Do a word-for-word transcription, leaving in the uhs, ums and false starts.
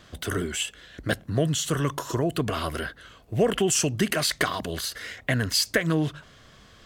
Reus met monsterlijk grote bladeren, wortels zo dik als kabels en een stengel